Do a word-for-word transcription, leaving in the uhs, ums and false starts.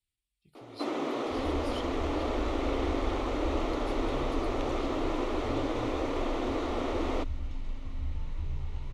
Die Kollision